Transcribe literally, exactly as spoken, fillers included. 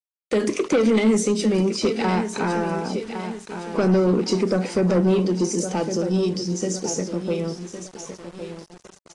Tanto que teve, né, recentemente, teve, a, recentemente a, a, a, quando o TikTok foi banido dos Estados Unidos, não sei se você acompanhou.